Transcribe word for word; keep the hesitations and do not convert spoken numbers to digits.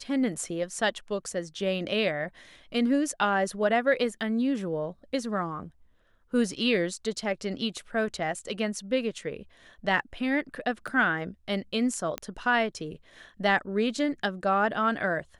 tendency of such books as Jane Eyre, in whose eyes whatever is unusual is wrong, whose ears detect in each protest against bigotry, that parent of crime and insult to piety, that regent of God on earth,